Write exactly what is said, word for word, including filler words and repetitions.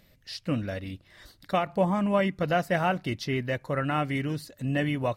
شتون لري. کارپوهان وایي په داسې حال کې چې د کورونا ویروس نوي